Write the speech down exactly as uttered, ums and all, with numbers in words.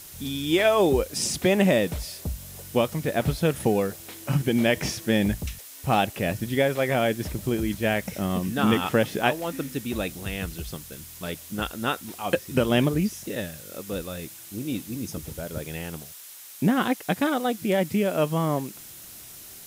Yo, Spinheads. Welcome to episode four of the Next Spin podcast. Did you guys like how I just completely jacked um, nah, Nick Fresh? I, I want them to be like lambs or something. Like, not not obviously. The, the Lamelies? Yeah, but like, we need we need something better, like an animal. Nah, I, I kind of like the idea of, um,